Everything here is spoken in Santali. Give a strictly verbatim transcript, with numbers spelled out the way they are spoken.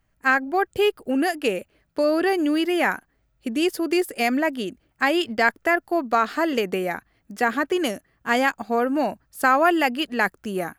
ᱟᱠᱵᱚᱨ ᱴᱷᱤᱠ ᱩᱱᱟᱹᱜ ᱜᱮ ᱯᱟᱹᱣᱨᱟᱹ ᱧᱩᱭ ᱨᱮᱭᱟᱜ ᱫᱤᱥᱦᱩᱫᱤᱥ ᱮᱢ ᱞᱟᱹᱜᱤᱫ ᱟᱭᱤᱡ ᱰᱟᱠᱛᱟᱨ ᱠᱚ ᱵᱟᱦᱟᱞ ᱞᱮᱫᱮᱭᱟ ᱡᱟᱦᱟᱸ ᱛᱤᱱᱟᱹᱜ ᱟᱭᱟᱜ ᱦᱚᱲᱢᱚ ᱥᱟᱣᱟᱨ ᱞᱟᱹᱜᱤᱫ ᱞᱟᱹᱠᱛᱤᱭᱟ ᱾